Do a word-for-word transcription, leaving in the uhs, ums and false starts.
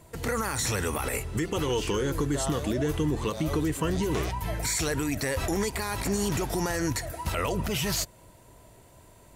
Pronásledovali. Vypadalo to, jako by snad lidé tomu chlapíkovi fandili. Sledujte unikátní dokument Loupeže